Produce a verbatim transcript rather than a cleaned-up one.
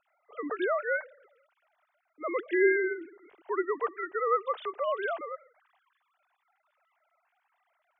வரும்படியாக நமக்கு கொடுக்கப்பட்டிருக்கிறவர் பரிசுத்த ஆவியானவர்.